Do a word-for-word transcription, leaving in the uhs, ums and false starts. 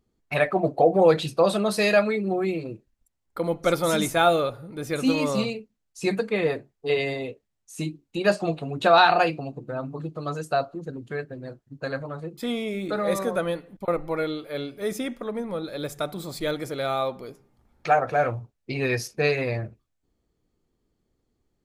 era como cómodo, chistoso, no sé, era muy, muy, Como sí, personalizado, de cierto sí, modo. sí, siento que eh, si tiras como que mucha barra y como que te da un poquito más de estatus el hecho de tener un teléfono así, Sí, es que pero también por, por el, el eh, sí, por lo mismo, el el estatus social que se le ha dado, pues. claro, claro, y de este,